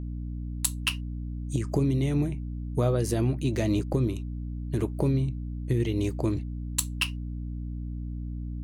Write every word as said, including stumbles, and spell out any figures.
ikumi n'emwe wabazamu igana ikumi ni rukumi bibiri n'ikumi.